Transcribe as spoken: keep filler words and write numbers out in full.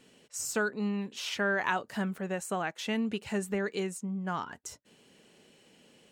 certain sure outcome for this election because there is not.